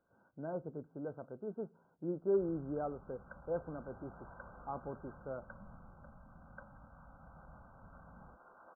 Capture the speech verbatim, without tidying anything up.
να έχετε υψηλές απαιτήσεις, ή και οι ίδιοι άλλωστε έχουν απαιτήσεις από τις